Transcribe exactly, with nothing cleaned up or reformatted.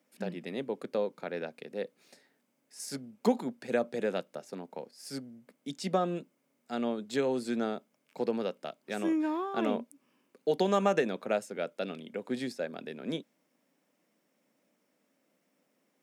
ふたりでね、僕と彼だけですっごくペラペラだった。その子すっ一番あの上手な子供だった。あのあの大人までのクラスがあったのにろくじゅっさいまでのに